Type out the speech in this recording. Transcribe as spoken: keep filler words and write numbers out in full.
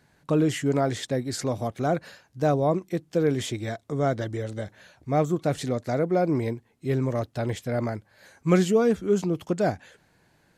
qilish yo'nalishidagi islohotlar davom ettirilishiga va'da berdi. Mavzu tafsilotlari bilan men Elmurod tanishtiraman. Mirziyoyev o'z nutqida